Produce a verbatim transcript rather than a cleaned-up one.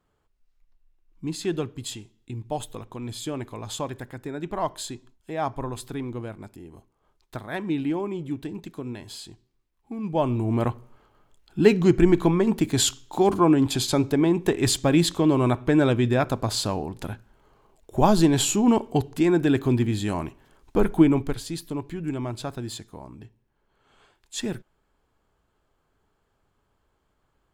Mi siedo al P C, imposto la connessione con la solita catena di proxy e apro lo stream governativo. tre milioni di utenti connessi. Un buon numero. Leggo i primi commenti che scorrono incessantemente e spariscono non appena la videata passa oltre. Quasi nessuno ottiene delle condivisioni, per cui non persistono più di una manciata di secondi. Cerco